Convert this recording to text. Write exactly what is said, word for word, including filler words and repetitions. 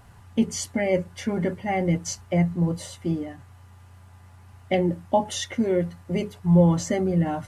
It spread through the planet's atmosphere, and obscured with more similar